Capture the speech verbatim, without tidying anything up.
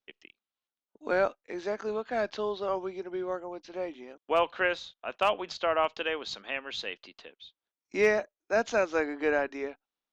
fifty. Well, exactly what kind of tools are we going to be working with today, Jim? Well, Chris, I thought we'd start off today with some hammer safety tips. Yeah, that sounds like a good idea.